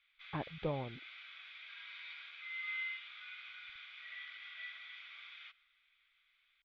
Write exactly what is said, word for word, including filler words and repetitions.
at dawn.